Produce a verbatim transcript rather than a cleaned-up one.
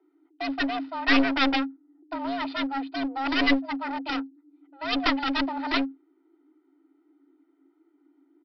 सोडा ना बाबा, तुम्ही अशा गोष्टी बोलायलाच नको होत्या. वेळ लागला का तुम्हाला?